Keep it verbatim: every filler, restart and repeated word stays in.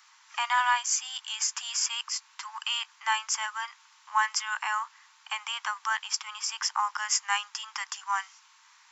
N R I C is T six two eight nine seven one zero L and date of birth is twenty-sixth August nineteen thirty-one.